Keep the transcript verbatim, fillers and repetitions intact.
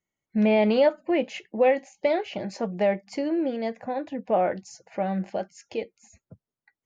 many of which were expansions of their two-minute counterparts from Fox Kids.